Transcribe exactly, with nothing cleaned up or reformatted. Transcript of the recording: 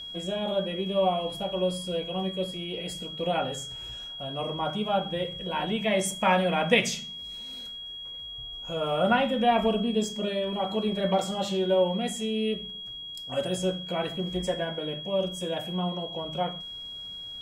Pesar debido a obstáculos económicos y estructurales. Uh, normativa de la Liga Spaniolă. Deci, uh, înainte de a vorbi despre un acord între Barcelona și Leo Messi, trebuie să clarificăm intenția de ambele părți de a firma un nou contract